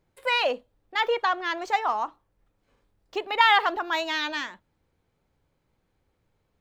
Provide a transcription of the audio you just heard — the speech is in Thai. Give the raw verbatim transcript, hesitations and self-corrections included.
สิหน้าที่ตามงานไม่ใช่หรอคิดไม่ได้แล้วทำทำไมงานอ่ะ